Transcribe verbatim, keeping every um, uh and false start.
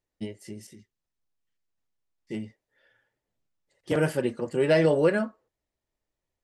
Sí, sí, sí, sí. ¿Qué preferís? ¿Construir algo bueno?